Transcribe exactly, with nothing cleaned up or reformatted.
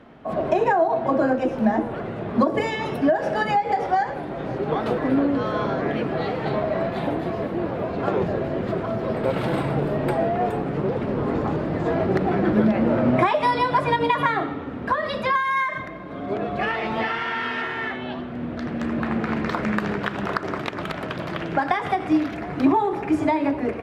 笑顔をお届けします。ご声援よろしくお願いいたします。会場にお越しの皆さん、こんにちは。こんにちは。私たち日本福祉大学